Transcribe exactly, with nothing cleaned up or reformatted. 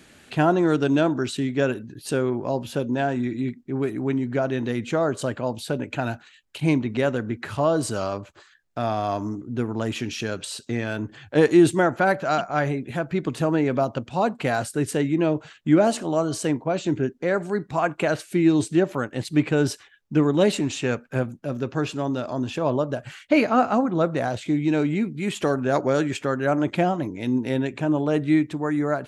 Counting are the numbers. So you got it. So all of a sudden now you, you, when you got into H R, it's like all of a sudden it kind of came together because of um, the relationships. And as a matter of fact, I, I have people tell me about the podcast. They say, you know, you ask a lot of the same questions, but every podcast feels different. It's because the relationship of, of the person on the on the show. I love that. Hey, I, I would love to ask you, you know, you you started out, well, you started out in accounting and, and it kind of led you to where you're at